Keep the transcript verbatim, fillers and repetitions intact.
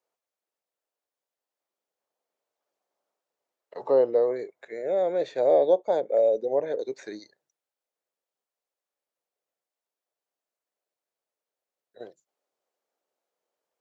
وكايل لاوي اوكي، اه ماشي، اه اتوقع يبقى ديمار هيبقى توب ثلاثة.